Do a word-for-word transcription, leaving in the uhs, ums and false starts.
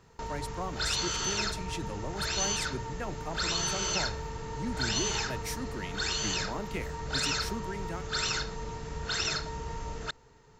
Price Promise, which guarantees you the lowest price with no compromise on quality. You do you at TruGreen. Do lawn care. Visit TruGreen dot com.